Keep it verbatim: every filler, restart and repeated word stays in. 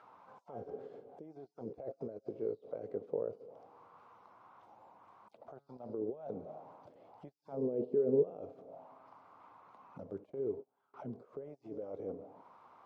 So these are some text messages back and forth. Person number one, you sound like you're in love. Number two, I'm crazy about him.